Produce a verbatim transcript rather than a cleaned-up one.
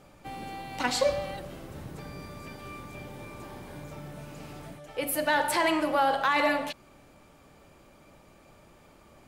Passion? It's about telling the world I don't care.